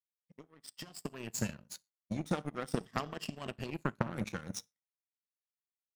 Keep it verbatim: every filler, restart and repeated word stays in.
It works just the way it sounds. You tell Progressive how much you want to pay for car insurance,